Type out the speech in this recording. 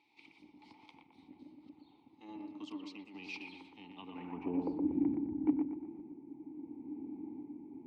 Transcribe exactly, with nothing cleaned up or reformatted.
and also receive information in other languages.